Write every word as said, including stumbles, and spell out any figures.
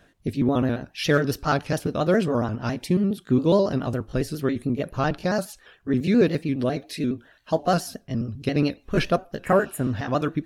If you want to share this podcast with others, we're on iTunes, Google, and other places where you can get podcasts. Review it if you'd like to help us in getting it pushed up the charts and have other people